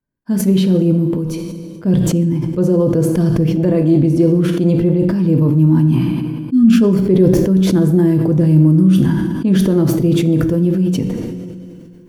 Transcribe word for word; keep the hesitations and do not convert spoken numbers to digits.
освещал ему путь. Картины, позолота статуй, дорогие безделушки не привлекали его внимания. Он шел вперед, точно зная, куда ему нужно, и что навстречу никто не выйдет.